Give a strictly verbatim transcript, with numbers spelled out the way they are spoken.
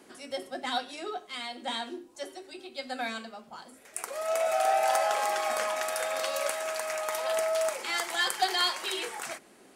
do this without you, and um, just if we could give them a round of applause. And last but not least,